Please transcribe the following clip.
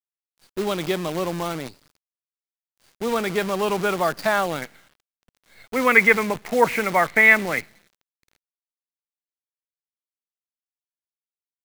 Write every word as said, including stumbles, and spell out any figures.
We want to give them a little money. We want to give them a little bit of our talent. We want to give them a portion of our family.